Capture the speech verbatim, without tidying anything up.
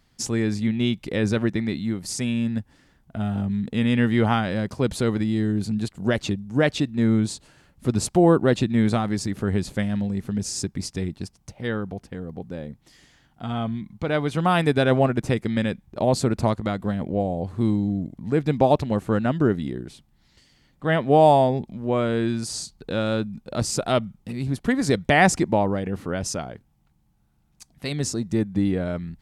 as unique as everything that you have seen um, in interview high, uh, clips over the years, and just wretched, wretched news for the sport, wretched news, obviously, for his family, for Mississippi State. Just a terrible, terrible day. Um, but I was reminded that I wanted to take a minute also to talk about Grant Wahl, who lived in Baltimore for a number of years. Grant Wahl was uh, a, a, he was previously a basketball writer for S I. Famously did the um,